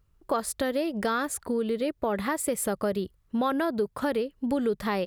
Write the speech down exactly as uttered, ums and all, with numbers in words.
କଷ୍ଟରେ ଗାଁ ସ୍କୁଲରେ ପଢ଼ା ଶେଷ କରି, ମନ ଦୁଃଖରେ ବୁଲୁଥାଏ ।